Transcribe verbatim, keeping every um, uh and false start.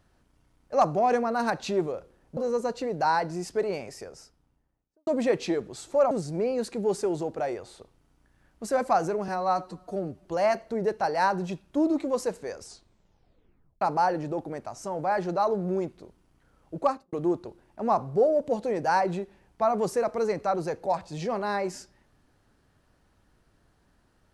Elabore uma narrativa de todas as atividades e experiências. Os objetivos foram os meios que você usou para isso. Você vai fazer um relato completo e detalhado de tudo o que você fez. O trabalho de documentação vai ajudá-lo muito. O quarto produto é uma boa oportunidade para você apresentar os recortes de jornais,